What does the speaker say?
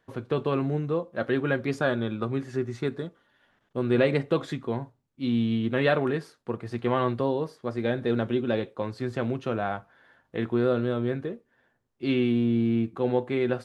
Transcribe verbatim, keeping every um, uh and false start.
afectó a todo el mundo. La película empieza en el dos mil sesenta y siete, donde el aire es tóxico y no hay árboles porque se quemaron todos. Básicamente es una película que conciencia mucho la, el cuidado del medio ambiente. Y como que los